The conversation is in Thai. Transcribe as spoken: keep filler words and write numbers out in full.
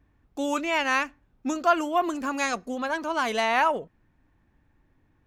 กูเนี่ยนะมึงก็รู้ว่ามึงทำงานกับกูมาตั้งเท่าไหร่แล้ว